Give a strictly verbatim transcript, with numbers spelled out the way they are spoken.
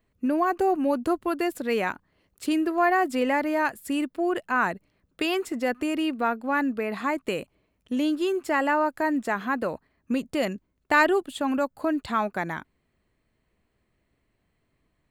ᱱᱚᱣᱟ ᱫᱚ ᱢᱚᱫᱽᱫᱷᱚᱯᱨᱚᱫᱮᱥ ᱨᱮᱭᱟᱜ ᱪᱷᱤᱱᱫᱣᱟᱲᱟ ᱡᱤᱞᱟ ᱨᱮᱭᱟᱜ ᱥᱤᱨᱯᱩᱨ ᱟᱨ ᱯᱮᱧᱪ ᱡᱟᱹᱛᱤᱭᱟᱹᱨᱤ ᱵᱟᱜᱽᱣᱟᱱ ᱵᱮᱲᱦᱟᱭ ᱛᱮ ᱞᱤᱸᱜᱤᱱ ᱪᱟᱞᱟᱣ ᱟᱠᱟᱱ ᱡᱟᱦᱟᱸ ᱫᱚ ᱢᱤᱫᱴᱟᱝ ᱛᱟᱹᱨᱩᱵ ᱥᱚᱝᱨᱚᱠᱠᱷᱚᱱ ᱴᱷᱟᱣ ᱠᱟᱱᱟ ᱾